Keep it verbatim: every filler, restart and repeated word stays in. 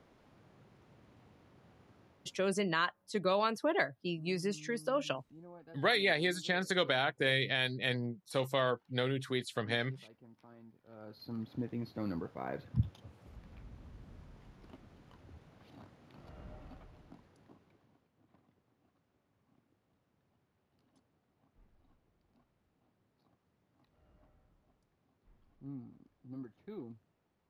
chosen not to go on Twitter. He uses Truth Social. Right, yeah, he has a chance to go back. They and and so far, no new tweets from him. I can find uh, some smithing stone number five. Mm, number two.